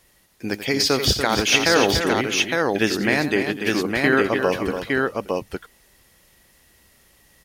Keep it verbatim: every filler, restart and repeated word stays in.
In the case of Scottish heraldry, it is mandated to appear above the